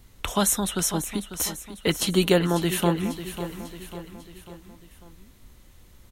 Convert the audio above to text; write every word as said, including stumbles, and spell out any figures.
trois cent soixante-huit est-il également défendu ?